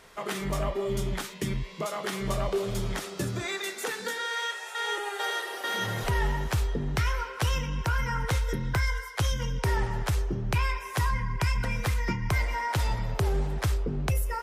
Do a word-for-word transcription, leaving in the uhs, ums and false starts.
Bada bing, bada boom, bada bing, bada boom.